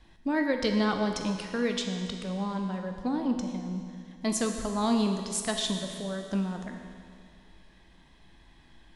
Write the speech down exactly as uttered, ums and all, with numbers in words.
Margaret did not want to encourage him to go on by replying to him, and so prolonging the discussion before the mother.